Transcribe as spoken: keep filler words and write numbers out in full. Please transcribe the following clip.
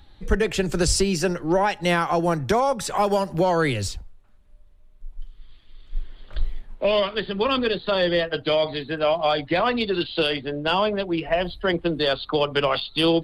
Prediction for the season right now. I want Dogs. I want Warriors. All right, listen, what I'm going to say about the Dogs is that I, I going into the season knowing that we have strengthened our squad, but I still